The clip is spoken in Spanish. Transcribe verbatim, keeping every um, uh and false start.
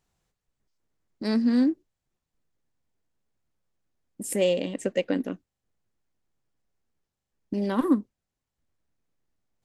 Ujú. Sí, eso te cuento. No.